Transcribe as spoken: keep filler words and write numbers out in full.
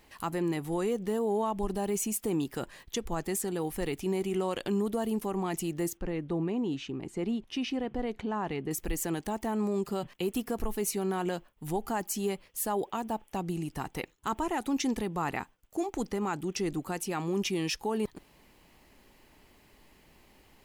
Avem nevoie de o abordare sistemică, ce poate să le ofere tinerilor nu doar informații despre domenii și meserii, ci și repere clare despre sănătatea în muncă, etică profesională, vocație sau adaptabilitate. Apare atunci întrebarea: cum putem aduce educația muncii în școli